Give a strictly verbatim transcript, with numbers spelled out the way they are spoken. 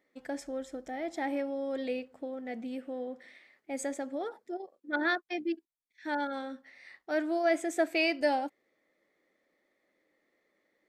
का सोर्स होता है, चाहे वो लेक हो, नदी हो, ऐसा सब हो, तो वहाँ पे भी हाँ, और वो ऐसा सफ़ेद